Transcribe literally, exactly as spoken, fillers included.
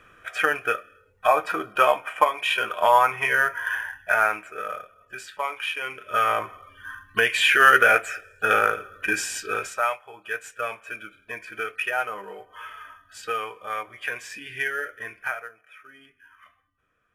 turn the auto dump function on here, and uh, this function um, makes sure that uh, this uh, sample gets dumped into, into the piano roll. So uh, we can see here in pattern three